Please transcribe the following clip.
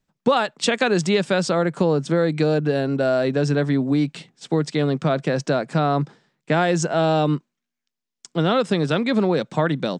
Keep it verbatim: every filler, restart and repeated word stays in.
But check out his D F S article. It's very good. And uh, he does it every week. sports gambling podcast dot com. Guys, um, another thing is I'm giving away a party belt